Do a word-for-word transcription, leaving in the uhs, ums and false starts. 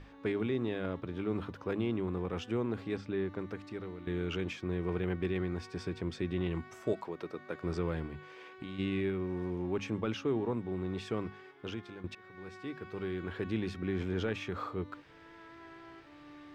появление определенных отклонений у новорожденных, если контактировали женщины во время беременности с этим соединением, ПФОК вот этот так называемый. И очень большой урон был нанесен жителям тех областей, которые находились в близлежащих к